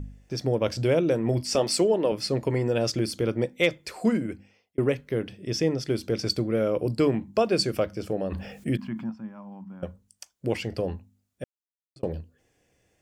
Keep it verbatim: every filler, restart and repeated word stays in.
till småbacksduellen mot Samsonov som kom in i det här slutspelet med ett sju i record i sin slutspelshistoria och dumpades ju faktiskt, får man uttryckligen säga, av Washington säsongen.